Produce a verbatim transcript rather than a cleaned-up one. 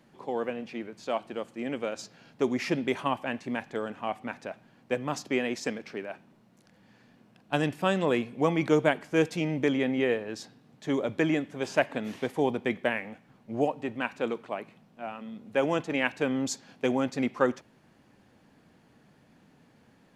core of energy that started off the universe, that we shouldn't be half antimatter and half matter. There must be an asymmetry there. And then finally, when we go back thirteen billion years to a billionth of a second before the Big Bang, what did matter look like? Um, there weren't any atoms. There weren't any protons.